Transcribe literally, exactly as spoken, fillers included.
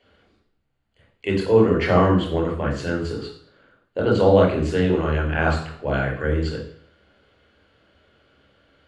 Its odor charms one of my senses. That is all I can say when I am asked why I praise it.